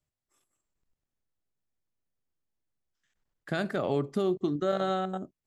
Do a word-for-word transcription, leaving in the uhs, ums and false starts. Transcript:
Kanka ortaokulda